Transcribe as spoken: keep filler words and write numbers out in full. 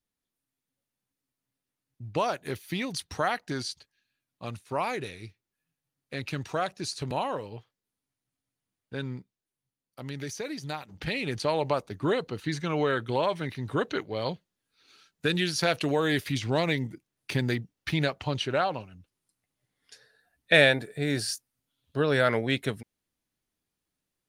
But if Fields practiced on Friday and can practice tomorrow, then, I mean, they said he's not in pain. It's all about the grip. If he's going to wear a glove and can grip it well, then you just have to worry if he's running, can they peanut punch it out on him? And he's really on a week of